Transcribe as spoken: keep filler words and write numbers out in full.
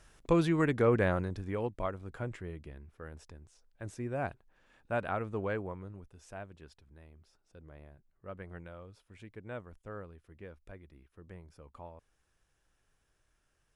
Suppose you were to go down into the old part of the country again, for instance, and see that. That out-of-the-way woman with the savagest of names, said my aunt, rubbing her nose, for she could never thoroughly forgive Peggotty for being so called.